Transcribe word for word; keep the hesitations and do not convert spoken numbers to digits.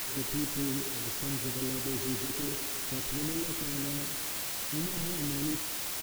the people or the sons of Allah, those who zikr, that when Allah Ta'ala, no matter how many